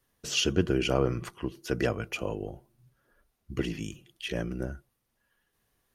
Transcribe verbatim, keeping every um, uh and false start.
Z szyby dojrzałem wkrótce białe czoło, brwi ciemne.